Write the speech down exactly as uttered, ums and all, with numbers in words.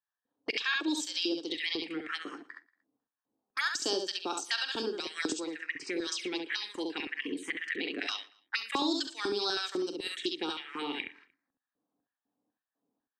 the capital city of the Dominican Republic. Mark says that he bought seven hundred dollars worth of materials from a chemical company in Santo Domingo and followed the formula from the boutique on high.